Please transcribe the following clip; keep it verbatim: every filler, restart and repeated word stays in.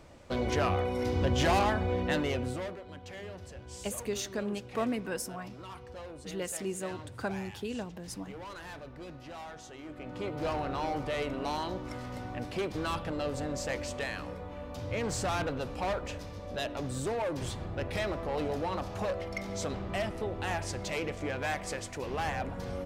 jar. The jar and the absorbent material to... Est-ce que je communique pas mes besoins? Je laisse les autres communiquer leurs besoins. You want to have a good jar so you can keep going all day long and keep knocking those insects down. Inside of the part that absorbs the chemical, you'll want to put some ethyl acetate if you have access to a lab.